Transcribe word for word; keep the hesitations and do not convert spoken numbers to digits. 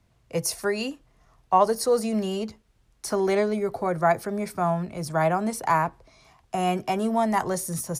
It's free. All the tools you need to literally record right from your phone is right on this app. And anyone that listens to